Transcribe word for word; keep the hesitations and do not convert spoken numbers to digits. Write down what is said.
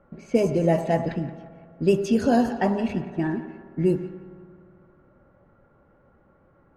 succès de la fabrique, les tireurs américains, le